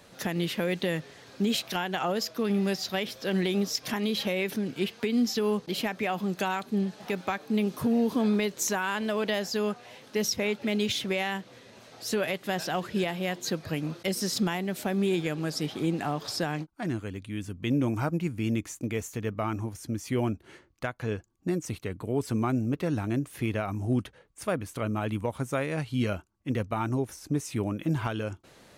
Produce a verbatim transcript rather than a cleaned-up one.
kann ich heute nicht geradeaus gucken, ich muss rechts und links, kann ich helfen. Ich bin so, ich habe ja auch einen Garten, gebackenen Kuchen mit Sahne oder so. Das fällt mir nicht schwer, so etwas auch hierher zu bringen. Es ist meine Familie, muss ich Ihnen auch sagen. Eine religiöse Bindung haben die wenigsten Gäste der Bahnhofsmission. Dackel nennt sich der große Mann mit der langen Feder am Hut. Zwei bis dreimal die Woche sei er hier, in der Bahnhofsmission in Halle.